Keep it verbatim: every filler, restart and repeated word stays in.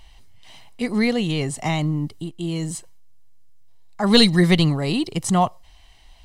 It really is, and it is a really riveting read. It's not